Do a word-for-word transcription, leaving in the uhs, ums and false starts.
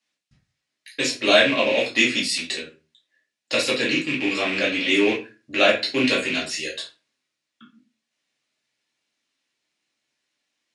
Es bleiben aber auch Defizite. Das Satellitenprogramm Galileo bleibt unterfinanziert.